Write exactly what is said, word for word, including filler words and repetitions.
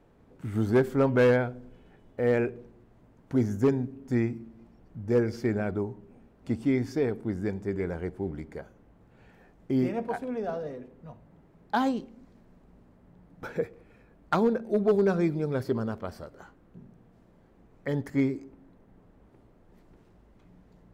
Joseph Lambert, el presidente del Senado, que quiere ser presidente de la República. Y, ¿Tiene posibilidad de él? No. Hay, una, hubo una reunión la semana pasada entre